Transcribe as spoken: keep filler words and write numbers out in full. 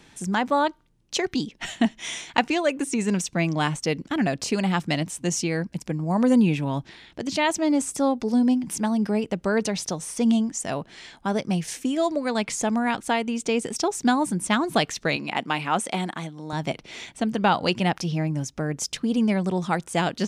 This is my blog, Chirpy. I feel like the season of spring lasted, I don't know, two and a half minutes this year. It's been warmer than usual, but the jasmine is still blooming and smelling great. The birds are still singing. So while it may feel more like summer outside these days, it still smells and sounds like spring at my house, and I love it. Something about waking up to hearing those birds tweeting their little hearts out just